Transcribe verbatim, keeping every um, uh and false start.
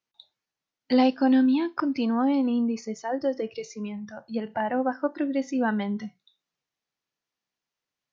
La economía continuó en índices altos de crecimiento y el paro bajó progresivamente.